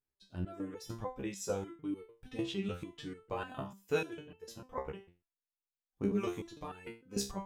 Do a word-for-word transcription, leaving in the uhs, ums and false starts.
another investment property, so we were potentially looking to buy our third investment property. We were looking to buy this property